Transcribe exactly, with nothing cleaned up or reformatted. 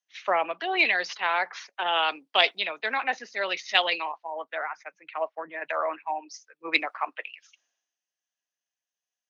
from a billionaire's tax, um, but you know they're not necessarily selling off all of their assets in California, their own homes, moving their companies.